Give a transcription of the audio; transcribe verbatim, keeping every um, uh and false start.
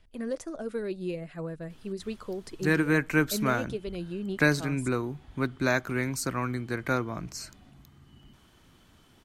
In a little over a year, however, he was recalled to India. There were tribesmen, given a unique dressed task. in blue, with black rings surrounding their turbans.